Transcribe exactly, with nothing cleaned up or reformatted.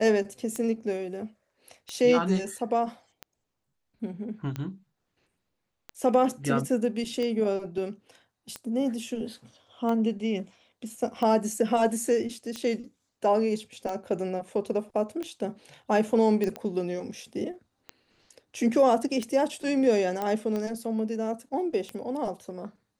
Evet, kesinlikle öyle. Şeydi Yani sabah. Hı hı. hı hı. Sabah Ya Twitter'da bir şey gördüm. İşte neydi şu, Hande değil. Bir sa- hadise hadise işte şey, dalga geçmişler, kadına fotoğraf atmış da iPhone on bir kullanıyormuş diye. Çünkü o artık ihtiyaç duymuyor yani. iPhone'un en son modeli artık on beş mi on altı mı?